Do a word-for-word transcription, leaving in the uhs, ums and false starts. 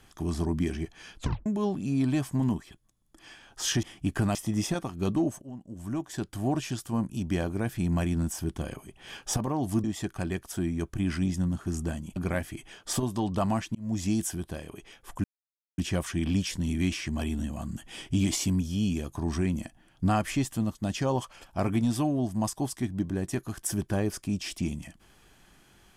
зарубежья. Там был и Лев Мнухин. С шестидесятых годов он увлекся творчеством и биографией Марины Цветаевой, собрал в выдусе коллекцию ее прижизненных изданий, биографии, создал домашний музей Цветаевой, включавший личные вещи Марины Ивановны, ее семьи и окружения. На общественных началах организовывал в московских библиотеках цветаевские чтения.